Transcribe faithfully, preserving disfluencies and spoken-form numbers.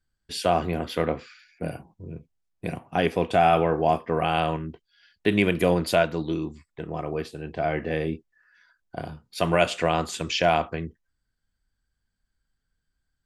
saw, you know, sort of, uh, you know, Eiffel Tower, walked around, didn't even go inside the Louvre, didn't want to waste an entire day. Uh, some restaurants, some shopping.